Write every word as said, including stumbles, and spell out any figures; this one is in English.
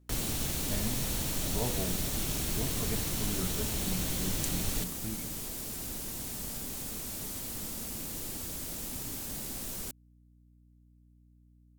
And above all, don't forget to follow your destiny to its conclusion.